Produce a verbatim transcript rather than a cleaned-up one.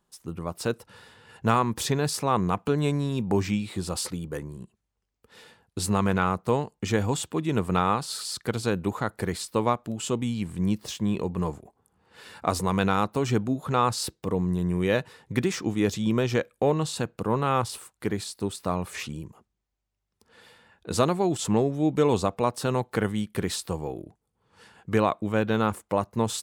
dvacet nám přinesla naplnění božích zaslíbení. Znamená to, že Hospodin v nás skrze Ducha Kristova působí vnitřní obnovu. A znamená to, že Bůh nás proměňuje, když uvěříme, že On se pro nás v Kristu stal vším. Za novou smlouvu bylo zaplaceno krví Kristovou. Byla uvedena v platnost